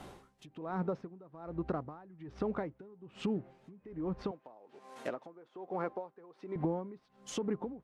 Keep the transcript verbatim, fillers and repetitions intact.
titular da segunda Vara do Trabalho de São Caetano do Sul, interior de São Paulo. Ela conversou com o repórter Rossini Gomes sobre como